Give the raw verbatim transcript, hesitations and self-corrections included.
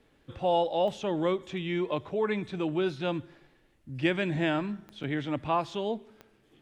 Paul also wrote to you according to the wisdom given him. So here's an apostle